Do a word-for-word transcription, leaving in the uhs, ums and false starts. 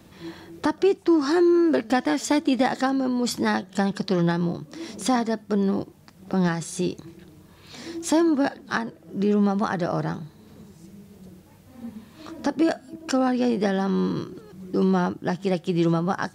Tapi Tuhan berkata, saya tidak akan memusnahkan keturunanmu. Saya ada penuh pengasih. Saya membuat di rumahmu ada orang. Tapi keluarga di dalam rumah, laki-laki di rumahmu